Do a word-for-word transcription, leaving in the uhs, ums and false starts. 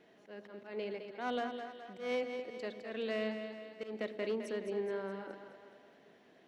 campanie electorală de încercările de interferință din